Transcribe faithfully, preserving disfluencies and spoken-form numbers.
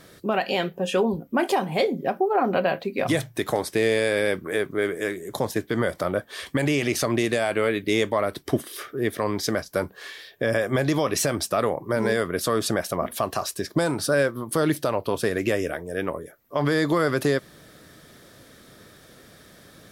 bara en person. Man kan heja på varandra där, tycker jag. Jättekonstigt eh, konstigt bemötande. Men det är liksom det där, det är bara ett puff ifrån semestern. Eh, men det var det sämsta då. Men mm. i övrigt så har ju semestern varit fantastisk. Men så, eh, får jag lyfta något då, så är det Geiranger i Norge. Om vi går över till